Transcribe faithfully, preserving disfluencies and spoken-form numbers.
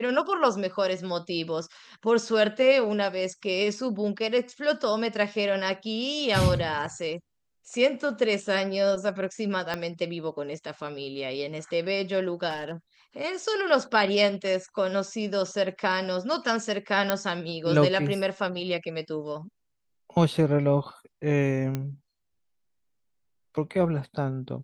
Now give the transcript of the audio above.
pero no por los mejores motivos. Por suerte, una vez que su búnker explotó, me trajeron aquí y ahora hace ciento tres años aproximadamente vivo con esta familia y en este bello lugar. Eh, son unos parientes conocidos cercanos, no tan cercanos amigos de la Loki. primer familia que me tuvo. Oye, reloj, eh, ¿por qué hablas tanto?